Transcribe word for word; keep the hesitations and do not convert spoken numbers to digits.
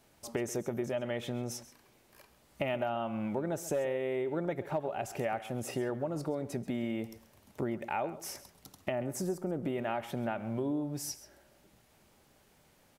basic of these animations. And um, we're gonna say, we're gonna make a couple S K actions here. One is going to be breathe out. And this is just gonna be an action that moves